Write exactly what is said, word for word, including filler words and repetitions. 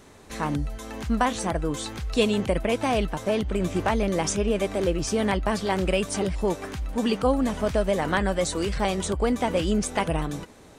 Han Barsardus, quien interpreta el papel principal en la serie de televisión Al Pasland Rachel Hook, publicó una foto de la mano de su hija en su cuenta de Instagram.